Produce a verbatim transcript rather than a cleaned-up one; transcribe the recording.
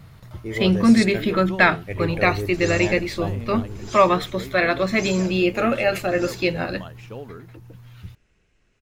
Se incontri difficoltà con i tasti della riga di sotto, prova a spostare la tua sedia indietro e alzare lo schienale.